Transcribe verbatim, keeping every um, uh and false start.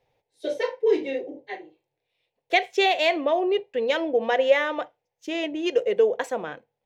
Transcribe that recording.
so sappo e joyi ut ari Chrétien en mawnitto ñalngu Mariama ceeniiɗo e dow asaman